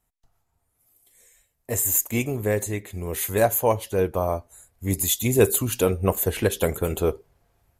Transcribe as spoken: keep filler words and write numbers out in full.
Es ist gegenwärtig nur schwer vorstellbar, wie sich dieser Zustand noch verschlechtern könnte.